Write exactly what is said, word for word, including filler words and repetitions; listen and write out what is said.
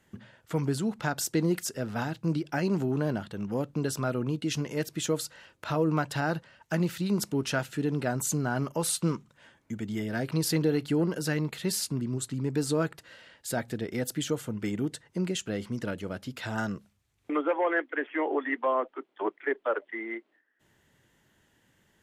Vom Besuch Papst Benedikts erwarten die Einwohner nach den Worten des maronitischen Erzbischofs Paul Matar eine Friedensbotschaft für den ganzen Nahen Osten. Über die Ereignisse in der Region seien Christen wie Muslime besorgt, sagte der Erzbischof von Beirut im Gespräch mit Radio Vatikan. Nous avons l'impression au Liban que toutes les parties